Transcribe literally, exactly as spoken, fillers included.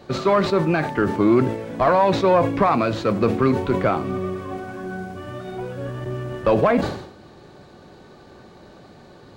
A source of nectar food are also a promise of the fruit to come. The white